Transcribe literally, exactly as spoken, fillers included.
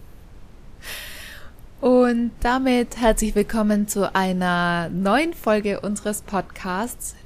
Und damit herzlich willkommen zu einer neuen Folge unseres Podcasts